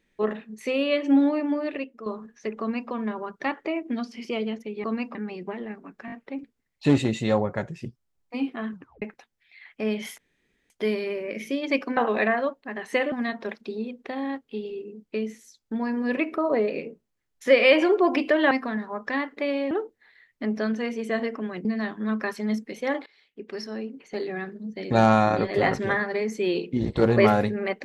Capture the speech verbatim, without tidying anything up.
Por, sí, es muy, muy rico. Se come con aguacate. No sé si allá se come con igual aguacate. Sí, sí, sí, aguacate, sí. Sí, ah, perfecto. Este, sí, se come dorado para hacer una tortillita y es muy, muy rico. Eh, se, es un poquito la con aguacate, ¿no? Entonces sí se hace como en una, una ocasión especial y pues hoy celebramos el Día Claro, de claro, las claro. Madres y Y tú eres pues madre. me